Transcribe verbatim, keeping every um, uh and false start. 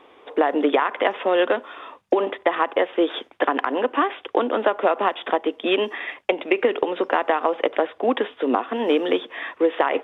bleibende Jagderfolge. Und da hat er sich dran angepasst und unser Körper hat Strategien entwickelt, um sogar daraus etwas Gutes zu machen, nämlich Recycling